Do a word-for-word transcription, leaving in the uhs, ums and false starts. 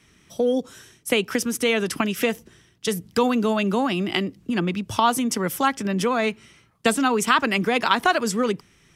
whole, say, Christmas Day or the twenty-fifth, just going, going, going, and, you know, maybe pausing to reflect and enjoy doesn't always happen. And Greg, I thought it was really